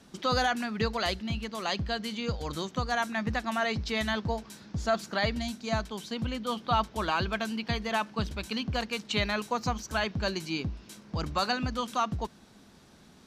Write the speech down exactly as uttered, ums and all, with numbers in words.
दोस्तों अगर आपने वीडियो को लाइक नहीं किया तो लाइक कर दीजिए। और दोस्तों अगर आपने अभी तक हमारे इस चैनल को सब्सक्राइब नहीं किया तो सिंपली दोस्तों आपको लाल बटन दिखाई दे रहा है, आपको इस पर क्लिक करके चैनल को सब्सक्राइब कर लीजिए। और बगल में दोस्तों आपको